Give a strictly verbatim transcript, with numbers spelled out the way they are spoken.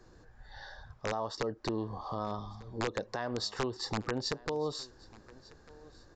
Allow us, Lord, to uh, look at timeless truths and principles